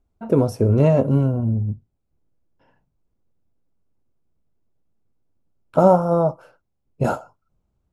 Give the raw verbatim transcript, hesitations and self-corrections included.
ってますよね。うん。ああ、いや。